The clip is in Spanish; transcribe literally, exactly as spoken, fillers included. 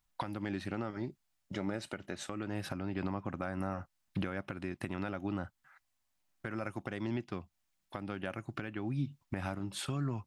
Cuando me lo hicieron a mí, yo me desperté solo en ese salón y yo no me acordaba de nada. Yo había perdido, tenía una laguna, pero la recuperé ahí mismito. Cuando ya recuperé, yo, uy, me dejaron solo.